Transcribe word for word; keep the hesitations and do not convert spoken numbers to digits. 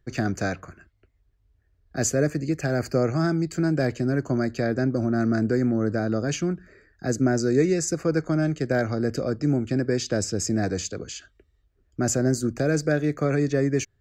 کمتر کنن. از طرف دیگه طرفدارها هم میتونن در کنار کمک کردن به هنرمندای مورد علاقهشون از مزایای استفاده کنن که در حالت عادی ممکنه بهش دسترسی نداشته باشن. مثلا زودتر از بقیه کارهای جدیدش